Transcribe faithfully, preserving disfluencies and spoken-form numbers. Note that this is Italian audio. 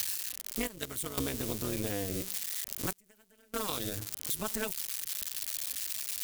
niente personalmente contro di lei, ma ti darà delle noie, sbatti la